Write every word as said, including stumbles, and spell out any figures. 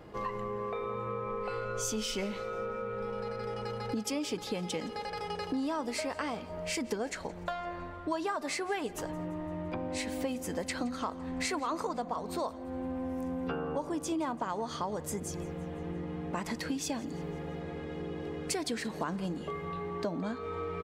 西施，你真是天真。你要的是爱，是得宠；我要的是位子，是妃子的称号，是王后的宝座。我会尽量把握好我自己，把它推向你。这就是还给你，懂吗？